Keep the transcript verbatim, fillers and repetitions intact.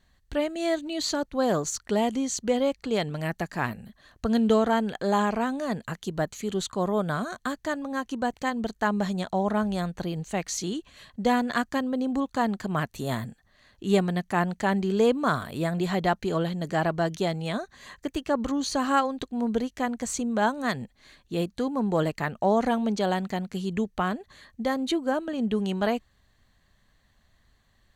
Premier New South Wales Gladys Berejiklian mengatakan pengendoran larangan akibat virus corona akan mengakibatkan bertambahnya orang yang terinfeksi dan akan menimbulkan kematian. Ia menekankan dilema yang dihadapi oleh negara bagiannya ketika berusaha untuk memberikan keseimbangan, iaitu membolehkan orang menjalankan kehidupan dan juga melindungi mereka